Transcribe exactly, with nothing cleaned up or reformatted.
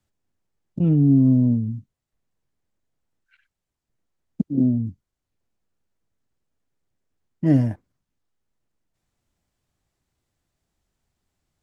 うん、うん、ええ、